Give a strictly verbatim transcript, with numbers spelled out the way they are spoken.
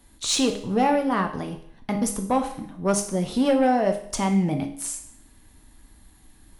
She'd very lively, and Mister Boffin was the hero of ten minutes.